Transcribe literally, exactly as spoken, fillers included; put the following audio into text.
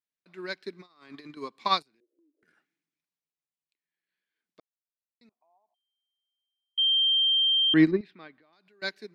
a directed mind into a positive future. By release my God-directed